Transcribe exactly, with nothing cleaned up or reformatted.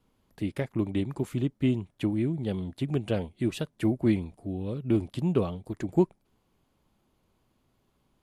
thì các luận điểm của Philippines chủ yếu nhằm chứng minh rằng yêu sách chủ quyền của đường chín đoạn của Trung Quốc.